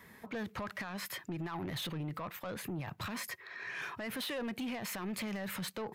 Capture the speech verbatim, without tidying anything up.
Dagbladet podcast. Mit navn er Sorine Gotfredsen, jeg er præst, og jeg forsøger med de her samtaler at forstå,